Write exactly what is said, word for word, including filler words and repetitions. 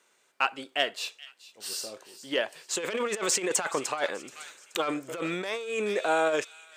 at the edge of the circles. Yeah. So if anybody's ever seen Attack on Titan, um, the main uh,